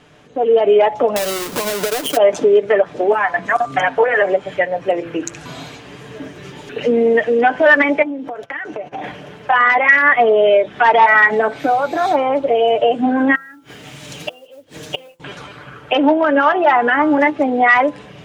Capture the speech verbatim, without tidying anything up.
Solidaridad con el, con el derecho a decidir de los cubanos, ¿no? En apoyo a la realización de un plebiscito. No, no solamente es importante, para eh, para nosotros es, eh, es una es, es un honor y además es una señal